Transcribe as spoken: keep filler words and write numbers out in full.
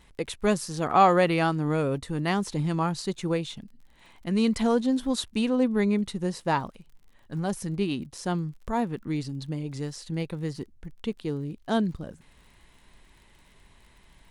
Expresses are already on the road to announce to him our situation, and the intelligence will speedily bring him to this valley, unless, indeed, some private reasons may exist to make a visit particularly unpleasant.